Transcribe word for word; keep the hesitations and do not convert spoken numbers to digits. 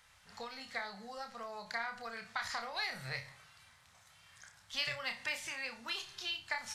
cólica aguda provocada por el pájaro verde, que era una especie de whisky